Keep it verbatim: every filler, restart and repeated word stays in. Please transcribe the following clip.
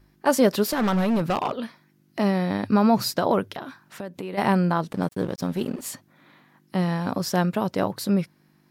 Alltså jag tror så här, man har ingen val. Uh, man måste orka. För att det är det enda alternativet som finns. Uh, och sen pratar jag också mycket